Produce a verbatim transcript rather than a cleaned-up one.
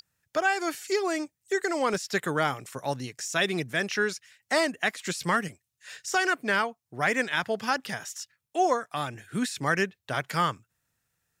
But I have a feeling you're going to want to stick around for all the exciting adventures and extra smarting. Sign up now right in Apple Podcasts or on who smarted dot com.